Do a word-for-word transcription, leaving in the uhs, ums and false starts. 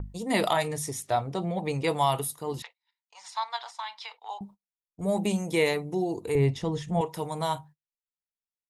Yine aynı sistemde mobbinge maruz kalacak. İnsanlara sanki o mobbinge, bu e, çalışma ortamına